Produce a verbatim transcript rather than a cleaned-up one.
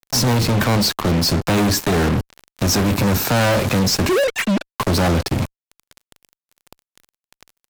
A fascinating consequence of Bayes' theorem is that we can infer against the causality.